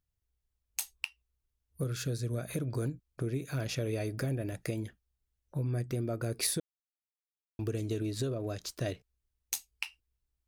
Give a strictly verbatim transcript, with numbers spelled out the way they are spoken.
Orushozi rwa Elgon ruri ahansharo ya Uganda na Kenya omu matemba ga Kisumu mu burengero izooba bwa Kitale.